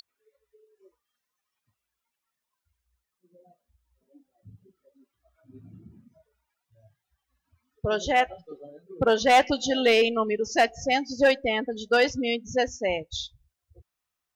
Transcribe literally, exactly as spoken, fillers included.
Projeto, projeto de lei número setecentos e oitenta, de dois mil e dezessete.